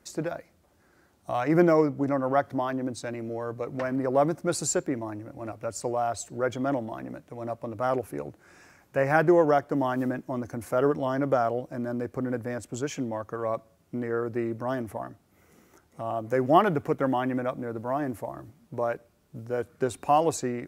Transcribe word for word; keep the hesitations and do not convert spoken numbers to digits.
today. Uh, even though we don't erect monuments anymore, but when the eleventh Mississippi Monument went up, that's the last regimental monument that went up on the battlefield, they had to erect a monument on the Confederate line of battle, and then they put an advanced position marker up near the Bryan Farm. Uh, they wanted to put their monument up near the Bryan Farm, but that this policy